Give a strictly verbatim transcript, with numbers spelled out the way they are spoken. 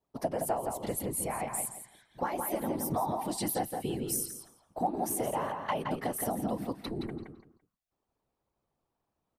das aulas presenciais? Quais serão os novos desafios? Como será a educação do futuro?